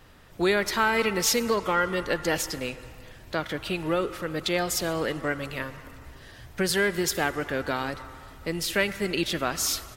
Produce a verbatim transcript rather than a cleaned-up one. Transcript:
We are tied in a single garment of destiny, Doctor King wrote from a jail cell in Birmingham. Preserve this fabric, O God, and strengthen each of us